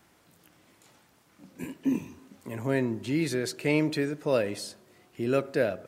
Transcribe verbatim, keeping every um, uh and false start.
And when Jesus came to the place, he looked up